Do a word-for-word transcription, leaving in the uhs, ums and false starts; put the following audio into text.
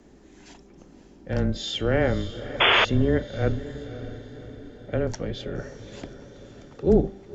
And SRAM, Senior Ad Advisor. Ooh.